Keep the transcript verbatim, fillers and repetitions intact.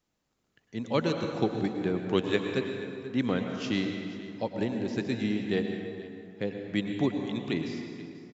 In order to cope with the projected demand, she outlined the strategy that had been put in place.